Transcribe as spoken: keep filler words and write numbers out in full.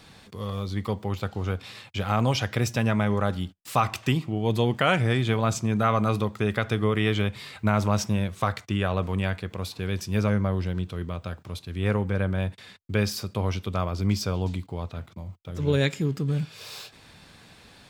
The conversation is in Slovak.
zvykol použiť takú, že, že áno, však kresťania majú radi fakty v úvodzovkách, hej, že vlastne dáva nás do tej kategórie, že nás vlastne fakty alebo nejaké proste veci nezaujímajú, že my to iba tak proste vierou bereme, bez toho, že to dáva zmysel, logiku a tak. No. Takže... To bol jaký youtuber?